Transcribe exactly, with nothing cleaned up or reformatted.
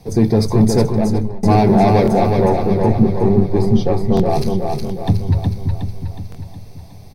sich das Konzept an den normalen Arbeitsablauf der Techniker und Wissenschaftler an.